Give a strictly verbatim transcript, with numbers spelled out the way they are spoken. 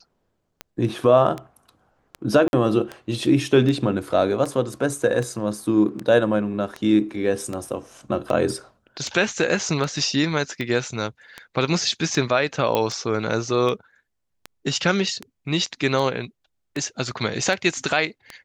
Ich war, sag mir mal so, ich, ich stelle dich mal eine Frage. Was war das beste Essen, was du deiner Meinung nach je gegessen hast auf einer Reise? Das beste Essen, was ich jemals gegessen habe. Aber da muss ich ein bisschen weiter ausholen. Also, ich kann mich nicht genau in, ist, also guck mal, ich sag dir jetzt drei,